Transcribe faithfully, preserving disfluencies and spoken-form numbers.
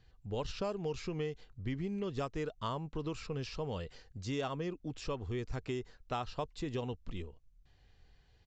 বর্ষার মরশুমে বিভিন্ন জাতের আম প্রদর্শনের সময় যে আমের উৎসব হয়ে থাকে তা সবচেয়ে জনপ্রিয়।